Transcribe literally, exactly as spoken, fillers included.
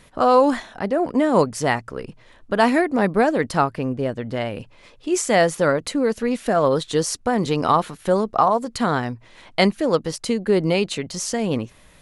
Oh, I don't know exactly, but I heard my brother talking the other day. He says there are two or three fellows just sponging off of Philip all the time, and Philip is too good-natured to say anything.